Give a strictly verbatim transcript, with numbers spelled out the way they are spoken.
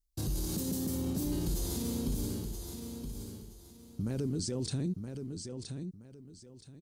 Mademoiselle Tang, Mademoiselle Tang, Mademoiselle Tang.